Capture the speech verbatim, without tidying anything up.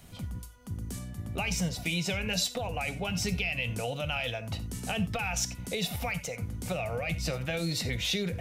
License fees are in the spotlight once again in Northern Ireland, and Basque is fighting for the rights of those who shoot